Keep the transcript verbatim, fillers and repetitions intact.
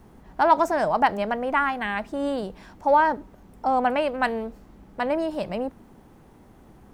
แล้วเราก็เสนอว่าแบบนี้มันไม่ได้นะพี่เพราะว่าเออมันไม่มันมันไม่มีเหตุไม่มี